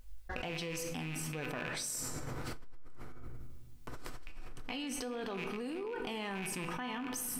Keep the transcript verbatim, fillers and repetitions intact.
edges and slivers. I used a little glue and some clamps